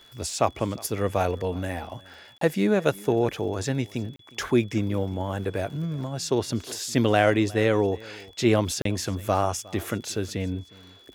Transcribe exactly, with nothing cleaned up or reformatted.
the supplements that are available now. Have you ever thought, or has anything twigged in your mind about, mm, I saw some similarities there, or gee, I'm seeing some vast differences in